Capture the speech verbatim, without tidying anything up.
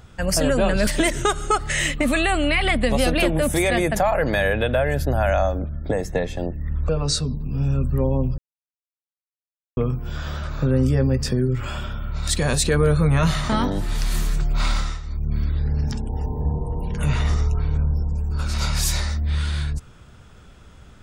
Jag går så lugna mig själv. Ni får lugna lite, för jag blir inte uppskrättad. Fel gitarr med det. Det där är en sån här uh, PlayStation. Det var så uh, bra. Och den ger mig tur. Ska jag, ska jag börja sjunga? Ja. Mm.